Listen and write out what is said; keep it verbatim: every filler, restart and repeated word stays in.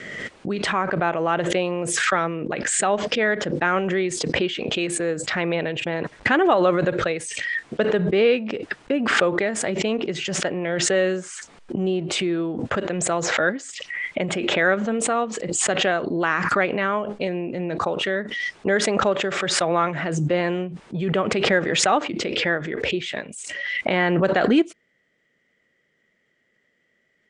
We talk about a lot of things from like self-care to boundaries to patient cases, time management, kind of all over the place. But the big, big focus, I think, is just that nurses need to put themselves first and take care of themselves. It's such a lack right now in, in the culture. Nursing culture for so long has been, you don't take care of yourself, you take care of your patients. And what that leads